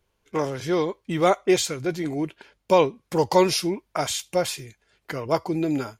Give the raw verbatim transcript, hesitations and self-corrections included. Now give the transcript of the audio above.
A la regió i va ésser detingut pel procònsol Aspasi, que el va condemnar.